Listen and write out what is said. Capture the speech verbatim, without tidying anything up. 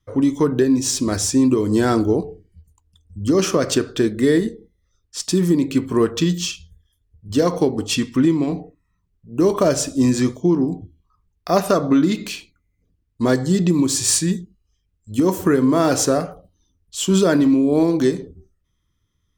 kuliko Dennis Masindo Onyango, Joshua Cheptegei, Stephen Kiprotich, Jacob Chiplimo, Dorcas Inzikuru, Arthur Blick, Majidi Musisi, Geoffrey Masa, Susan Muwonge,